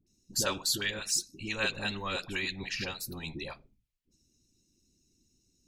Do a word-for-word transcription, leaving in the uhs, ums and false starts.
Southwest, he led N W A trade missions to India.